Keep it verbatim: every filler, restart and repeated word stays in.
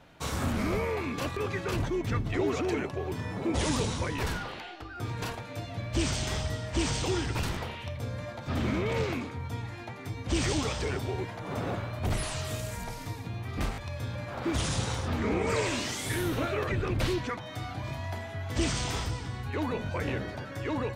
You're a teleport. You're a fire. You're a teleport. You're a fire. You're a